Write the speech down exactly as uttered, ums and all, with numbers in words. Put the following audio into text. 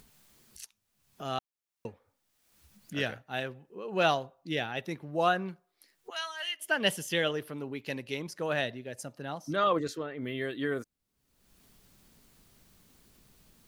Uh, yeah, okay. I well, yeah, I think one. Well, it's not necessarily from the weekend of games. Go ahead. You got something else? No, we just want. I mean, you're you're.